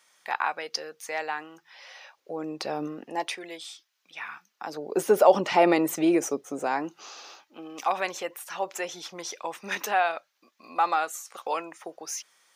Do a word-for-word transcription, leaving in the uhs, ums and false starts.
gearbeitet, sehr lang. Und ähm, natürlich, ja, also ist es auch ein Teil meines Weges sozusagen. Ähm, auch wenn ich jetzt hauptsächlich mich auf Mütter, Mamas, Frauen fokussiere.